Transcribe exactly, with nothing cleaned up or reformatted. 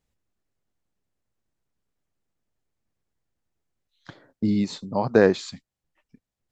Isso, Nordeste.